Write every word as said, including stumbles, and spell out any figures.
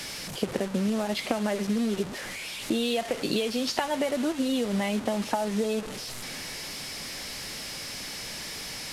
que pra mim eu acho que é o mais bonito. E a, e a gente tá na beira do rio, né? Então fazer